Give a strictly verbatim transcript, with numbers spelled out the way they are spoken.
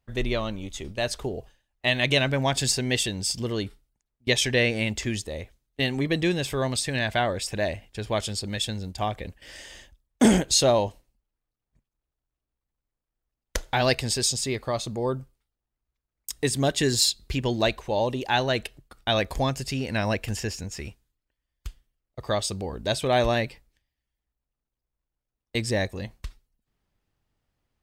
video on YouTube. That's cool. And again, I've been watching submissions literally yesterday and Tuesday. And we've been doing this for almost two and a half hours today, just watching submissions and talking. So I like consistency across the board. As much as people like quality, I like I like quantity and I like consistency across the board. That's what I like. Exactly.